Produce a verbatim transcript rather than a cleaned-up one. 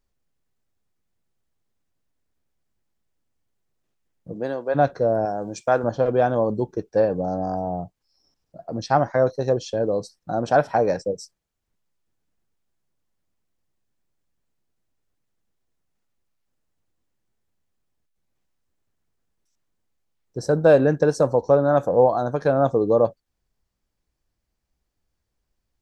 وبيني وبينك آه، مش بعد ما شباب يعني ودوك كتاب. انا مش هعمل حاجه كده كده بالشهاده اصلا، انا مش عارف حاجه اساسا. تصدق اللي انت لسه مفكر ان انا في عو... انا فاكر ان انا في تجاره.